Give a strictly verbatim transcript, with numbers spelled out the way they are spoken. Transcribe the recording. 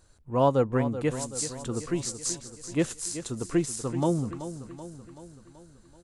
Rather bring gifts to the priests, gifts to the priests of Mung.